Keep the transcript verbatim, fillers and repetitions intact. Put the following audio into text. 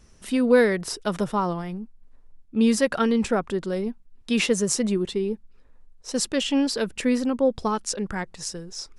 Few words of the following: music uninterruptedly, Guiche's assiduity, suspicions of treasonable plots and practices.